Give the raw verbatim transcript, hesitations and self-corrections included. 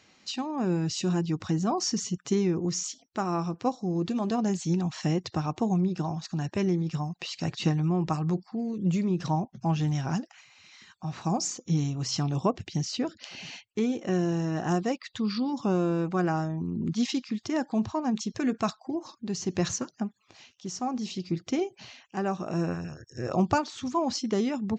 Heu, sur Radio Présence, c'était aussi par rapport aux demandeurs d'asile, en fait, par rapport aux migrants, ce qu'on appelle les migrants, puisqu'actuellement on parle beaucoup du migrant en général, en France et aussi en Europe, bien sûr, et heu, avec toujours, heu, voilà, une difficulté à comprendre un petit peu le parcours de ces personnes hein, qui sont en difficulté. Alors, heu, on parle souvent aussi d'ailleurs beaucoup